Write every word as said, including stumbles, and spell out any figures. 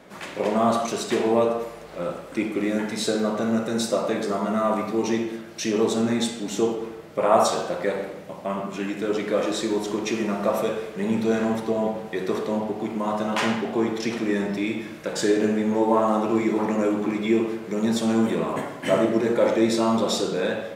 Pro nás přestěhovat ty klienty sem na tenhle ten statek znamená vytvořit přirozený způsob práce. Tak jak pan ředitel říká, že si odskočili na kafe, není to jenom v tom, je to v tom, pokud máte na tom pokoji tři klienty, tak se jeden vymlouvá na druhýho, kdo neuklidil, kdo něco neudělal. Tady bude každý sám za sebe.